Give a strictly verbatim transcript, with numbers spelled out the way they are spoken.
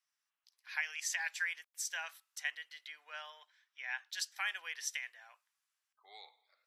highly saturated stuff tended to do well. Yeah, just find a way to stand out. Cool.